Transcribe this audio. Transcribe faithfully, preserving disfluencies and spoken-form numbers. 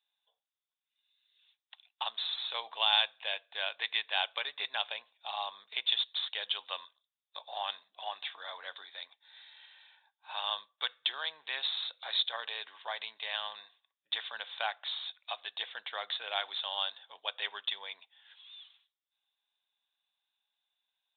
I'm so glad that uh, they did that, but it did nothing. Um, it just scheduled them on on throughout everything. Um, but during this, I started writing down different effects of the different drugs that I was on, or what they were doing.